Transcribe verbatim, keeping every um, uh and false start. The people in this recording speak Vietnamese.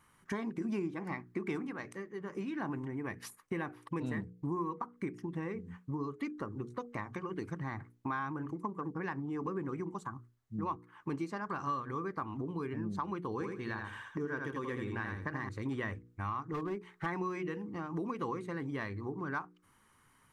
trend kiểu gì chẳng hạn, kiểu kiểu như vậy. Ý là mình như vậy thì là mình ừ. sẽ vừa bắt kịp xu thế, vừa tiếp cận được tất cả các đối tượng khách hàng, mà mình cũng không cần phải làm nhiều bởi vì nội dung có sẵn, ừ. đúng không? Mình chỉ setup là ờ đối với tầm bốn mươi đến sáu mươi tuổi thì là đưa ra cho tôi giao diện này, khách hàng sẽ như vậy đó. Đối với hai mươi đến bốn mươi tuổi sẽ là như vậy, bốn mươi đó.